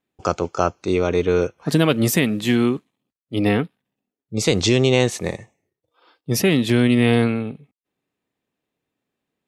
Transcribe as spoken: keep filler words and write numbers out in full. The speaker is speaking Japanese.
かとかって言われる。はちねんまえにせんじゅうにねん ?にせんじゅうにねんですね。にせんじゅうにねん